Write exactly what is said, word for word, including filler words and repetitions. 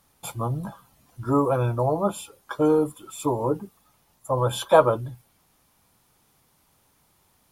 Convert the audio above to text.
Sigismund drew an enormous curved sword from a scabbard.